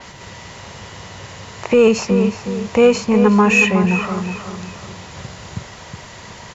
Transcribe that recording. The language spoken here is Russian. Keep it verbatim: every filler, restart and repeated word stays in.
песни песни на машинах